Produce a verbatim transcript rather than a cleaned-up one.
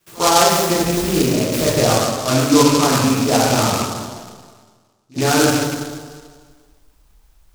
Fries get the key at checkout on your prime beef dot com. You know,